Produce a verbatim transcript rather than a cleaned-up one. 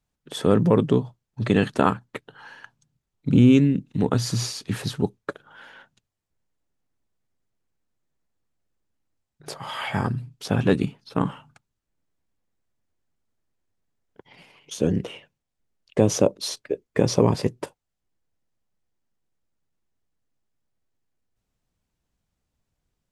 السؤال برضو ممكن يخدعك. مين مؤسس الفيسبوك؟ صح يا عم، سهلة دي صح. استني. كاس كاس سبعة ستة.